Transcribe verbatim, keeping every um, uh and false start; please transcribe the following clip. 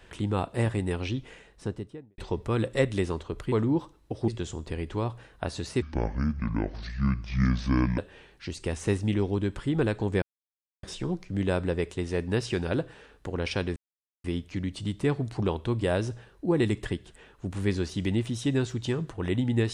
Climat, air, énergie, Saint-Étienne Métropole aide les entreprises poids lourds routiers de son territoire à se séparer de leurs vieux diesel. Jusqu'à seize mille euros de prime à la conversion cumulable avec les aides nationales pour l'achat de véhicules utilitaires ou poulant au gaz ou à l'électrique. Vous pouvez aussi bénéficier d'un soutien pour l'élimination